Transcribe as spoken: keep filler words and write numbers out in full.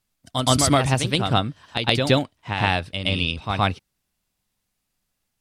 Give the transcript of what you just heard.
on, on Smart, Smart Passive, Passive Income, Income, I don't have any podcast